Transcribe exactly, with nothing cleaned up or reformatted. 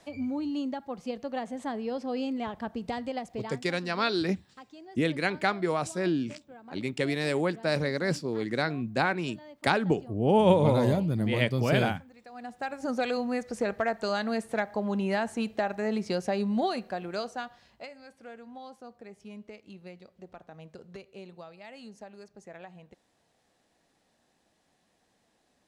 Muy linda, por cierto, gracias a Dios, hoy en la capital de la esperanza. Ustedes quieran llamarle. Y el gran cambio va a ser alguien que viene de vuelta, de regreso, el gran Dani Calvo. Wow, bueno, ya tenemos entonces. Buenas tardes, un saludo muy especial para toda nuestra comunidad, sí, tarde deliciosa y muy calurosa en nuestro hermoso, creciente y bello departamento de El Guaviare, y un saludo especial a la gente.